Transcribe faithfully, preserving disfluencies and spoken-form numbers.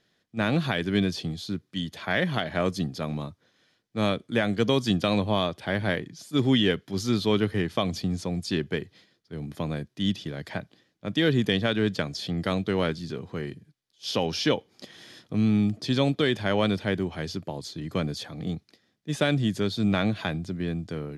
南海这边的情势比台海还要紧张吗？那两个都紧张的话，台海似乎也不是说就可以放轻松戒备，所以我们放在第一题来看。那第二题等一下就会讲秦刚对外记者会首秀，嗯，其中对台湾的态度还是保持一贯的强硬。第三题则是南韩这边的